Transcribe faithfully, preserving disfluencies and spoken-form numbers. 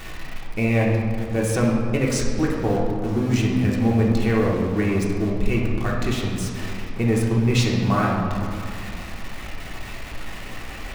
and that some inexplicable illusion has momentarily raised opaque partitions in his omniscient mind.